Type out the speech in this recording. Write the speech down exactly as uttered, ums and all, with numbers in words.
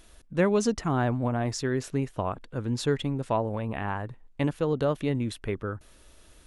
There was a time when I seriously thought of inserting the following ad in a Philadelphia newspaper.